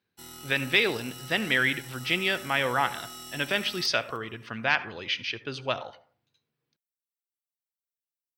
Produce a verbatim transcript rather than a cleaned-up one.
Van Valen then married Virginia Majorana, and eventually separated from that relationship as well.